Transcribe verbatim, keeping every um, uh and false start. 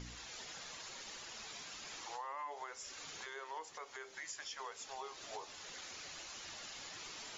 Ваувес, девяносто две тысячи восьмой год.